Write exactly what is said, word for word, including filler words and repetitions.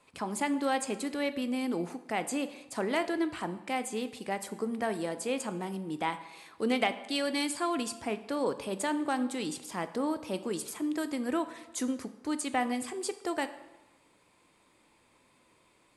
경상도와 제주도의 비는 오후까지, 전라도는 밤까지 비가 조금 더 이어질 전망입니다. 오늘 낮 기온은 서울 이십팔 도, 대전, 광주 이십사 도, 대구 이십삼 도 등으로 중북부 지방은 삼십 도 가까이